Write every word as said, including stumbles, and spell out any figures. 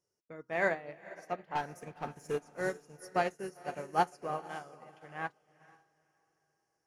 Berbere sometimes encompasses herbs and spices that are less well known internationally.